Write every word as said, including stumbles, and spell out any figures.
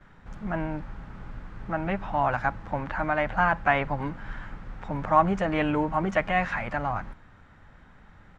มันมันไม่พอหรอกครับผมทำอะไรพลาดไปผมผมพร้อมที่จะเรียนรู้พร้อมที่จะแก้ไขตลอด